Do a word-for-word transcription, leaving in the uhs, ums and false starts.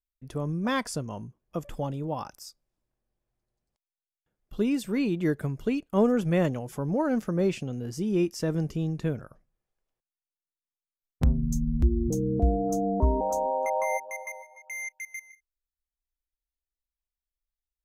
to a maximum of twenty watts. Please read your complete owner's manual for more information on the Z eight seventeen tuner.